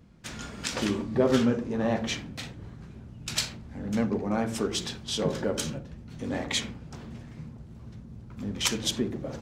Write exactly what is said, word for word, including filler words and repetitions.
to government in action. I remember when I first saw government in action. Maybe I should speak about it.